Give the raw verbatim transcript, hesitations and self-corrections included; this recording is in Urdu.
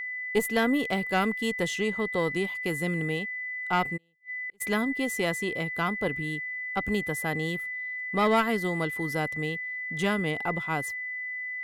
اسلامی احکام کی تشریح و توضیح کے ضمن میں آپ نے اسلام کے سیاسی احکام پر بھی اپنی تصانیف، مواعظ و ملفوظات میں جامع ابحاث